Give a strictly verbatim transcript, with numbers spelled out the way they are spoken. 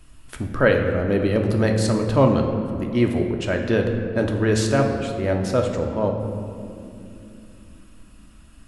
and pray that I may be able to make some atonement for the evil which I did, and to re-establish the ancestral home.